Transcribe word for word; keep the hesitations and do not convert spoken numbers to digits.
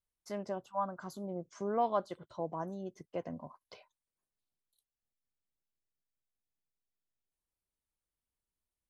지금 제가 좋아하는 가수님이 불러가지고 더 많이 듣게 된 것 같아요.